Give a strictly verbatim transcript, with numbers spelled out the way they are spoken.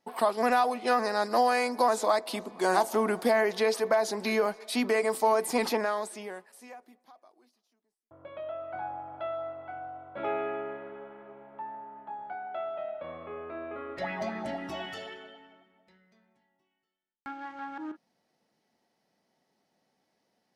Cross when I was young and I know I ain't going, so I keep a gun. I flew to Paris just to buy some Dior. She begging for attention, I don't see her. C I P pop, I wish that you could...